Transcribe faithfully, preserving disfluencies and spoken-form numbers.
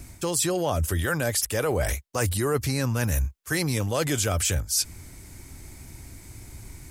Tools you'll want for your next getaway, like European linen, premium luggage options,